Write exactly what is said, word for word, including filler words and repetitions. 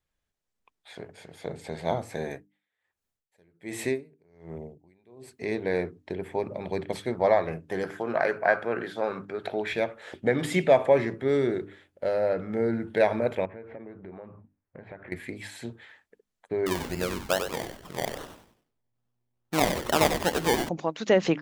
C'est c'est- c'est- c'est ça, c'est c'est le P C, euh, Windows et les téléphones Android. Parce que voilà, les téléphones i- Apple, ils sont un peu trop chers. Même si parfois je peux euh, me le permettre, en fait, ça me demande un sacrifice que je n'aime pas faire. Ouais, alors, je com- je comprends tout à fait.